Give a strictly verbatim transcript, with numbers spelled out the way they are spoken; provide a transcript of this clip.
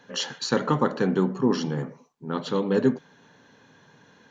Lecz sarkofag ten był próżny, na co Meduk